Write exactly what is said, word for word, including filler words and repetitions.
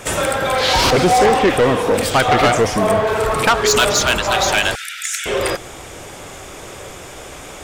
Where does Syracuse going from? Sniper guy. Can't be sniper, China, sniper, China.